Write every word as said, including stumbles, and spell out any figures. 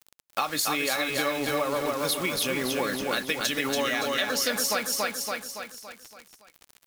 Obviously, Obviously, I gotta go who I wrote with this week, Jimmy Ward. I think Jimmy Ward, ever since like, like, like, like, like, like, like, like,